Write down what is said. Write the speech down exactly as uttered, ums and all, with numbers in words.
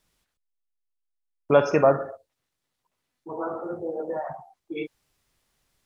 plus के बाद